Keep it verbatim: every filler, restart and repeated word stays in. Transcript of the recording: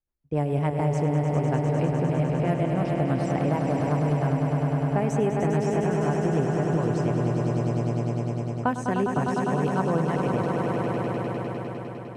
Ja hätäisimmät olivat jo ehtineet käydä nostamassa eläkerahoja tai siirtämässä rahaa tililtä toiselle. Kassalipas oli avoinna edelleen.